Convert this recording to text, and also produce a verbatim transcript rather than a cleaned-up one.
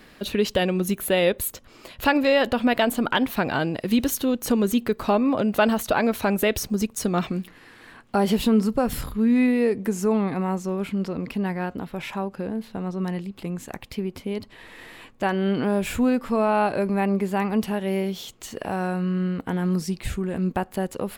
Natürlich deine Musik selbst. Fangen wir doch mal ganz am Anfang an. Wie bist du zur Musik gekommen und wann hast du angefangen, selbst Musik zu machen? Oh, ich habe schon super früh gesungen, immer so, schon so im Kindergarten auf der Schaukel. Das war immer so meine Lieblingsaktivität. Dann äh, Schulchor, irgendwann Gesangunterricht ähm, an der Musikschule im Bad Salzuflen.